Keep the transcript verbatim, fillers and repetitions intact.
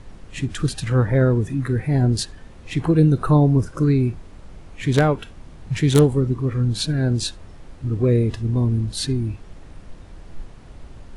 She twisted her hair with eager hands. She put in the comb with glee. She's out, and she's over the glittering sands, and away to the moaning sea.